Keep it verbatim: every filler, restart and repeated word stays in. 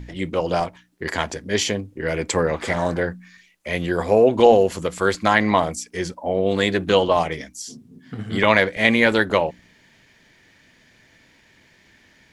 You build out your content mission, your editorial calendar, and your whole goal for the first nine months is only to build audience. Mm-hmm. You don't have any other goal.